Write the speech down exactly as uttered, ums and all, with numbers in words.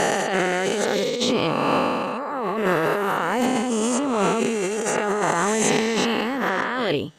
reality.